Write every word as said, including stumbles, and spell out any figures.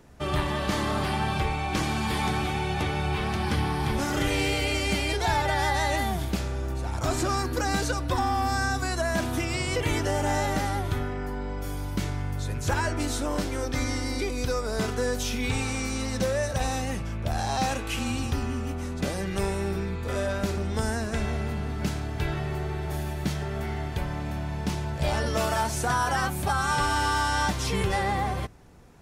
Ridere, sarò sorpreso poi a vederti ridere, senza il bisogno di dover decidere per chi se non per me. E allora sarà facile